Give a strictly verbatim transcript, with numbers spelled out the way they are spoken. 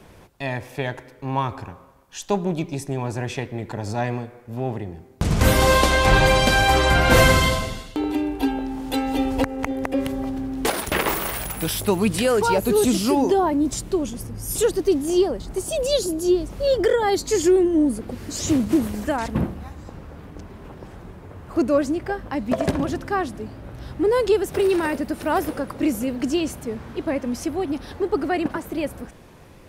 Эффект макро. Что будет, если возвращать микрозаймы вовремя? Да что вы делаете? Послушай, я тут сижу. Да, ничтожество. Все, что ты делаешь? Ты сидишь здесь и играешь чужую музыку. Еще и бездарно. Художника обидеть может каждый. Многие воспринимают эту фразу как призыв к действию. И поэтому сегодня мы поговорим о средствах